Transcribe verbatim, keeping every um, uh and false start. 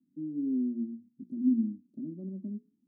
או... מתעלמים מהם. כמה זמן אמרת לי?